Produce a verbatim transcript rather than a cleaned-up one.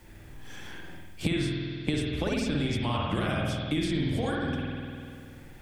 His, his place in these mock drafts is important.